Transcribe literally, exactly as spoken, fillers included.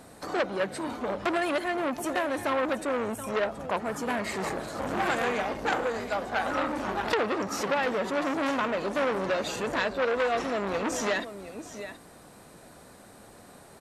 特别重，我可能以为它是那种鸡蛋的香味会重一些，搞块鸡蛋试试。我感觉凉饭味的一道菜，这我就很奇怪一点，是为什么他们把每个动物的食材做的味道这么明显？明显。